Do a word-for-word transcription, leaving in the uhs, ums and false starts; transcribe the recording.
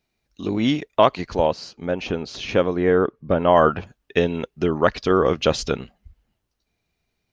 Louis Auchicloss mentions Chevalier Baynard in "The Rector of Justin".